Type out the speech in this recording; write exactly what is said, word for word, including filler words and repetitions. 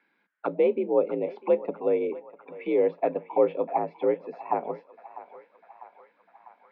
A baby boy inexplicably appears at the porch of Asterix's house.